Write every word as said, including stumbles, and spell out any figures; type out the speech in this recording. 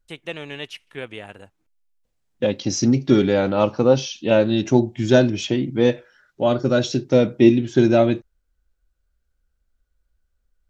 gerçekten önüne çıkıyor bir yerde. Ya kesinlikle öyle yani arkadaş yani çok güzel bir şey ve bu arkadaşlık da belli bir süre devam